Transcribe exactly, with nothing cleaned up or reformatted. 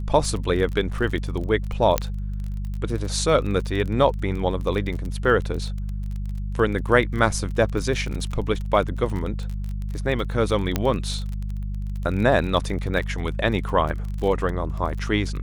possibly have been privy to the Whig plot, but it is certain that he had not been one of the leading conspirators, for in the great mass of depositions published by the government, his name occurs only once, and then not in connection with any crime bordering on high treason.